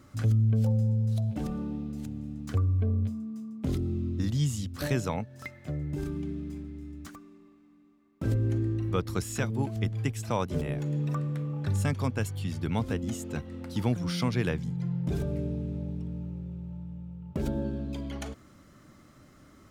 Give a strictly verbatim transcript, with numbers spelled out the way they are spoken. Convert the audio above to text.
Lizzie présente. Votre cerveau est extraordinaire. cinquante astuces de mentalistes qui vont vous changer la vie.